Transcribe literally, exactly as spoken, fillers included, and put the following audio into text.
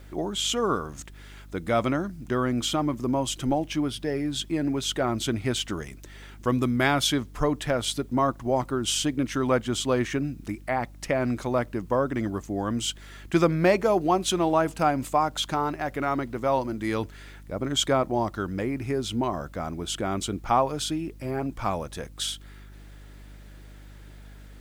or served the governor during some of the most tumultuous days in Wisconsin history. From the massive protests that marked Walker's signature legislation, the Act ten collective bargaining reforms, to the mega once-in-a-lifetime Foxconn economic development deal, Governor Scott Walker made his mark on Wisconsin policy and politics.